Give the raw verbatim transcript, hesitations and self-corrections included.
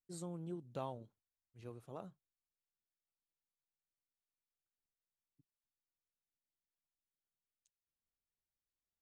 Horizon New Dawn. Já ouviu falar?